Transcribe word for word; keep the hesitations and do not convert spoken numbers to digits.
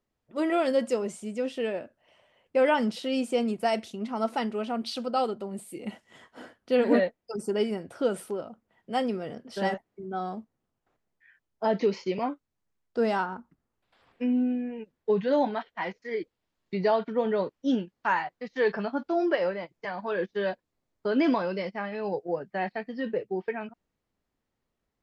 温州人的酒席就是要让你吃一些你在平常的饭桌上吃不到的东西，这是温州对酒席的一点特色。那你们山对，西呢？呃，酒席吗？对呀，嗯，我觉得我们还是比较注重这种硬派，就是可能和东北有点像，或者是和内蒙有点像，因为我我在山西最北部，非常靠